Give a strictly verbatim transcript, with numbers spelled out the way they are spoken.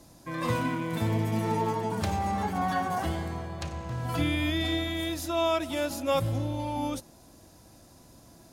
Τις όριες να ακούς